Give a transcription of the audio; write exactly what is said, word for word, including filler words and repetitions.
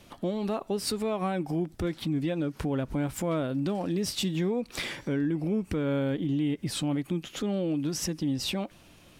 On va recevoir un groupe qui nous vient pour la première fois dans les studios. Euh, le groupe, euh, il est, ils sont avec nous tout au long de cette émission.